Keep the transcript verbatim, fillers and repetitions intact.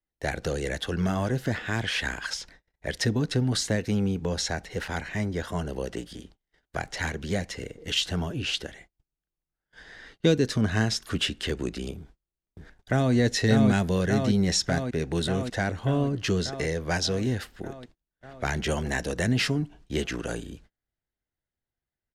در دایره المعارف هر شخص ارتباط مستقیمی با سطح فرهنگ خانوادگی و تربیت اجتماعیش داره. یادتون هست کوچیک که بودیم رعایت مواردی نسبت به بزرگترها جزء وظایف بود و انجام ندادنشون یه جورایی